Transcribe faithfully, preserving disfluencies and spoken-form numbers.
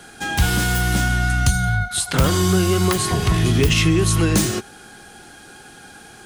Странные мысли, вещи ясны.